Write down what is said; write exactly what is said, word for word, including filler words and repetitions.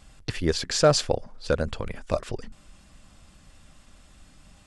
If he is successful, said Antonia thoughtfully.